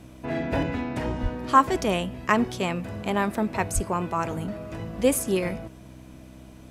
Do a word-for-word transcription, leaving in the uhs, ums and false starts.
Half a day, I'm Kim, and I'm from Pepsi Guam Bottling. This year,